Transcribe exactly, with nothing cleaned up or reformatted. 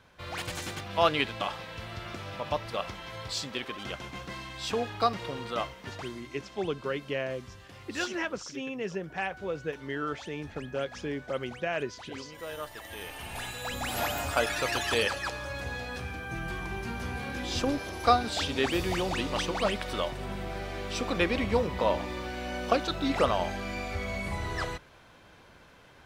あ、逃げてった。まあ、バッツが死んでるけどいいや。召喚トンズラ。It's full of great gags. It doesn't have a scene as impactful as that mirror scene from Duck Soup. I mean, that is just. 蘇らせて、回復させて。召喚士レベルよんで今召喚いくつだ？召喚レベルよんか。変えちゃっていいかな。